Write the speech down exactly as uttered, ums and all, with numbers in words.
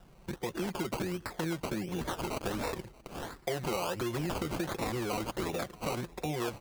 For each of the two previous gestations, overall the researchers analyzed data from air